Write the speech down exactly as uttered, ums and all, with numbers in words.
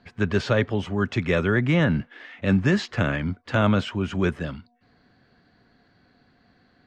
the disciples were together again, and this time Thomas was with them.